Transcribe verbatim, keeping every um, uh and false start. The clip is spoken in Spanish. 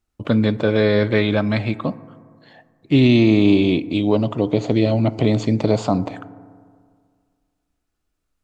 pendiente de, de ir a México y, y bueno, creo que sería una experiencia interesante.